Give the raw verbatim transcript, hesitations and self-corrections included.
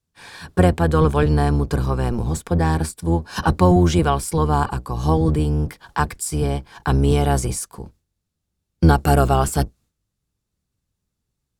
Prepadol voľnému trhovému hospodárstvu a používal slová ako holding, akcie a miera zisku. Naparoval sa